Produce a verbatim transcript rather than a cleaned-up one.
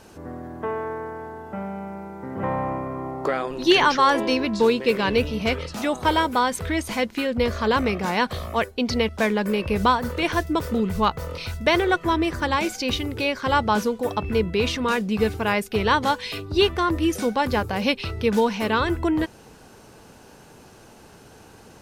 ये आवाज डेविड बोई के गाने की है जो खलाबाज क्रिस हेडफील्ड ने खला में गाया और इंटरनेट पर लगने के बाद बेहद मकबूल हुआ। बैनुल-अक़वामी खलाई स्टेशन के खलाबाजों को अपने बेशुमार दीगर फराइज के अलावा ये काम भी सौंपा जाता है कि वो हैरान कुन